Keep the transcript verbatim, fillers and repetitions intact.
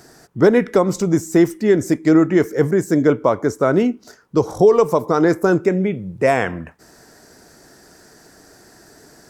When it comes to the safety and security of every single Pakistani, the whole of Afghanistan can be damned.